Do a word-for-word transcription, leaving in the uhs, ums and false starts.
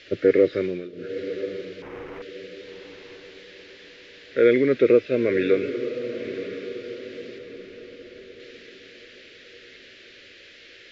la terraza mamalona. En alguna terraza mamilona.